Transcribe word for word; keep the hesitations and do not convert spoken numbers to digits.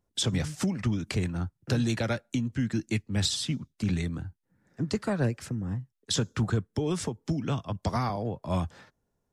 som jeg fuldt ud kender, der ligger der indbygget et massivt dilemma. Jamen, det gør der ikke for mig. Så du kan både få buller og brag og